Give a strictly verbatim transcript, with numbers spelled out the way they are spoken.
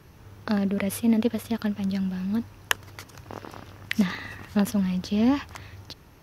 uh, durasi nanti pasti akan panjang banget. Nah, langsung aja